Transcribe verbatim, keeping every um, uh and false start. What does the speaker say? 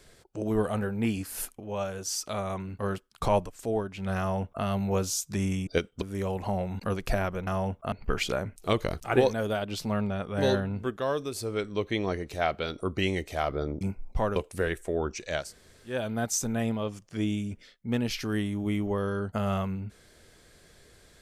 what we were underneath was, um, or called the forge now, um, was the it, the old home or the cabin now, uh, per se. Okay. I didn't well, know that. I just learned that there. Well, and regardless of it looking like a cabin or being a cabin, part of looked very forge-esque. Yeah, and that's the name of the ministry we were um,